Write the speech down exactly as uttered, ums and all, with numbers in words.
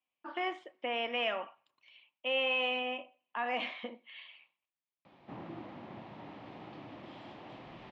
Entonces, te leo. Eh, a ver.